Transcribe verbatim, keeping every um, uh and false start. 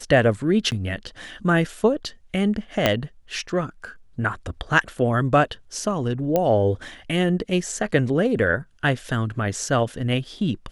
Instead of reaching it, my foot and head struck not the platform but solid wall, and a second later I found myself in a heap